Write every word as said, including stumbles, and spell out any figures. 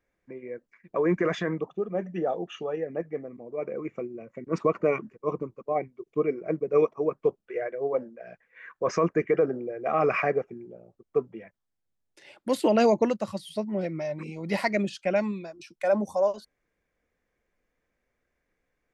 يعني او يمكن عشان الدكتور مجدي يعقوب شويه نجم الموضوع ده قوي، فال- فالناس واخده كانت واخده انطباع ان دكتور القلب دوت هو التوب، يعني هو ال- وصلت كده لل- لاعلى حاجه في ال- في الطب يعني. بص والله هو كل التخصصات مهمه يعني، ودي حاجه مش كلام مش كلام وخلاص.